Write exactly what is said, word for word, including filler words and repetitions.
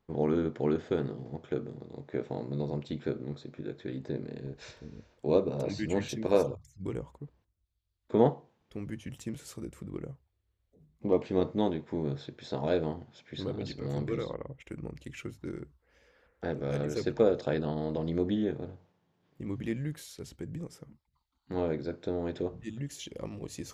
Pour le, pour le fun, en club. Donc, euh, enfin, dans un petit club, donc c'est plus d'actualité. Mais ouais, bah Ton but sinon, je sais ultime, ce serait pas. d'être footballeur, quoi. Comment? Ton but ultime, ce serait d'être footballeur. Bah, plus maintenant, du coup, euh, c'est plus un rêve, hein. C'est plus Bah, me un, dis c'est pas pas un footballeur, but. alors. Je te demande quelque chose de Ouais, bah, je sais réalisable, quoi. pas, travailler dans, dans l'immobilier, voilà. Immobilier de luxe, ça, ça peut être bien, ça. Ouais, exactement. Et toi? Immobilier de luxe, j'ai- ah, moi aussi,